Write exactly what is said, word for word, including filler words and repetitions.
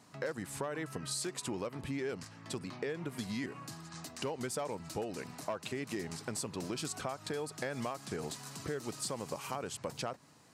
every Friday from six to eleven p.m. till the end of the year. Don't miss out on bowling, arcade games, and some delicious cocktails and mocktails paired with some of the hottest bachata